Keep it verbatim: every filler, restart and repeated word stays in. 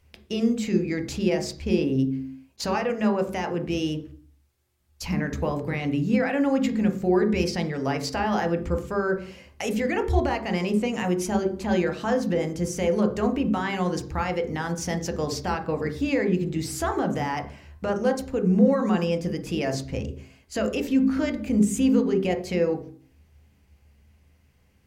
into your T S P. So I don't know if that would be ten or twelve grand a year. I don't know what you can afford based on your lifestyle. I would prefer, if you're going to pull back on anything, I would tell tell your husband to say, look, don't be buying all this private nonsensical stock over here. You can do some of that, but let's put more money into the T S P. So if you could conceivably get to